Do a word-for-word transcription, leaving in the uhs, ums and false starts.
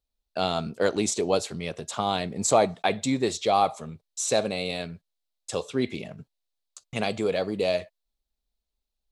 Um, or at least it was for me at the time. And so I I do this job from seven a.m. till three p.m. and I do it every day.